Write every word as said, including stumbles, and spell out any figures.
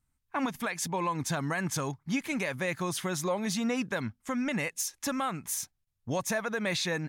And with flexible long-term rental, you can get vehicles for as long as you need them, from minutes to months. Whatever the mission,